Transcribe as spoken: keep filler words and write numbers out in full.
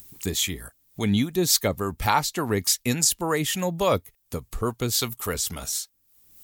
this year when you discover Pastor Rick's inspirational book, The Purpose of Christmas.